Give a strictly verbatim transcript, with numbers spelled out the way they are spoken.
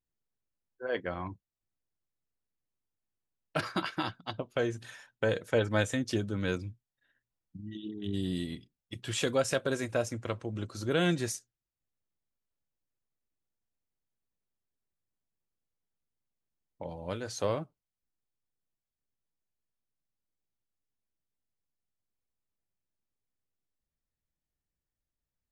Legal. Faz, fa- faz mais sentido mesmo. E, e tu chegou a se apresentar assim para públicos grandes? Olha só.